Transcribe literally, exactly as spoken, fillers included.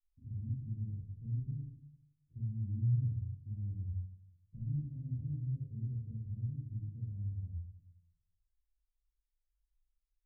Ja, nur relativ klar lange her, leider. Damals waren alle heilfroh, dass der Kalte Krieg vorbei war.